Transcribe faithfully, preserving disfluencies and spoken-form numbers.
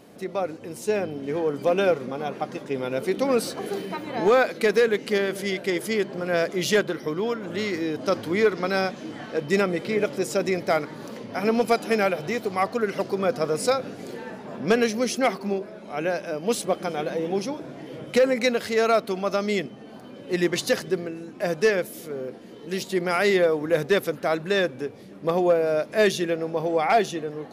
اعتبار الإنسان اللي هو الفالور معناها الحقيقي معناها في تونس، وكذلك في كيفية معناها إيجاد الحلول لتطوير معناها الديناميكية الاقتصادية نتاعنا. احنا منفتحين على الحديث ومع كل الحكومات هذا صار، ما نجموش نحكموا على مسبقا على أي موجود. كان لقينا خيارات ومضامين اللي باش تخدم الأهداف الاجتماعية والأهداف نتاع البلاد، ما هو آجلا وما هو عاجلا.